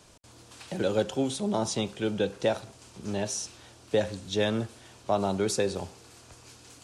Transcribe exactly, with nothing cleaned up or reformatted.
Elle retrouve son ancien club de Ternez Bergen pendant deux saisons.